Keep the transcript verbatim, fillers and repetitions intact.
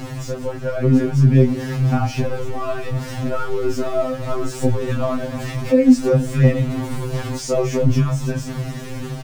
Several guys, it was a big passion of mine, and I was, uh, I was fully in on it. It's the thing, social justice.